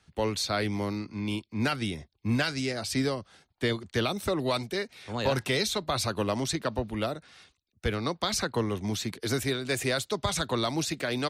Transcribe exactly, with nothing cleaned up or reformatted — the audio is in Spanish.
Paul Simon, ni nadie, nadie ha sido... Te, te lanzo el guante, porque eso pasa con la música popular, pero no pasa con los músicos. Es decir, él decía, esto pasa con la música y no